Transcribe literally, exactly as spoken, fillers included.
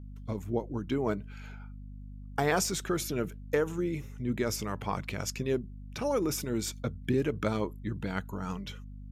of what we're doing. I asked this, Kirsten, of every new guest on our podcast. Can you tell our listeners a bit about your background?